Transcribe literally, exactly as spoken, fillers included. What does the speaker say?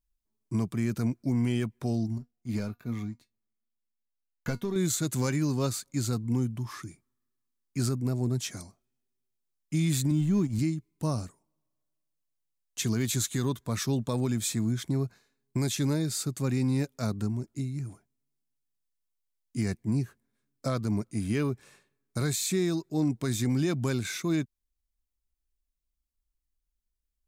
но при этом умея полно, ярко жить, который сотворил вас из одной души, из одного начала, и из нее ей пару. Человеческий род пошел по воле Всевышнего, начиная с сотворения Адама и Евы. И от них, Адама и Евы, рассеял он по земле большое